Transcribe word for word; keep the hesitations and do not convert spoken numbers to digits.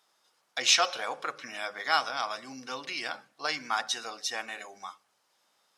Això treu per primera vegada a la llum del dia la imatge del gènere humà.